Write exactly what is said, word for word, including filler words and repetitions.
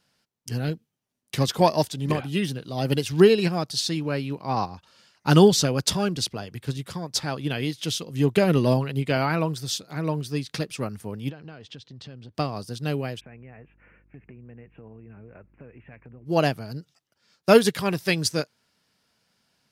You know, because quite often you might yeah. be using it live and it's really hard to see where you are. And also a time display, because you can't tell, you know, it's just sort of, you're going along and you go, how long's this, how long's these clips run for? And you don't know. It's just in terms of bars. There's no way of saying, yeah, it's fifteen minutes or, you know, thirty seconds or whatever. And those are kind of things that